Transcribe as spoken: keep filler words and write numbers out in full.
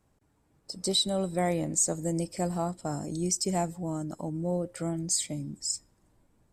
Traditional variants of the nyckelharpa used to have one or more drawn strings.